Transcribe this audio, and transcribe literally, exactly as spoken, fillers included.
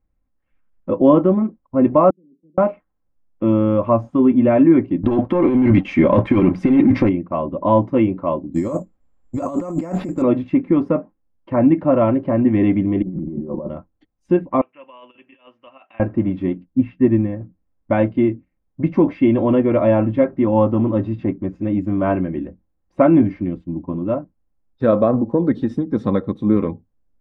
E, O adamın hani bazen o kadar e, hastalığı ilerliyor ki doktor ömür biçiyor. Atıyorum senin üç ayın kaldı, altı ayın kaldı diyor. Ve adam gerçekten acı çekiyorsa kendi kararını kendi verebilmeli gibi geliyor bana. Sırf akrabaları biraz daha erteleyecek, işlerini, belki birçok şeyini ona göre ayarlayacak diye o adamın acı çekmesine izin vermemeli. Sen ne düşünüyorsun bu konuda? Ya ben bu konuda kesinlikle sana katılıyorum.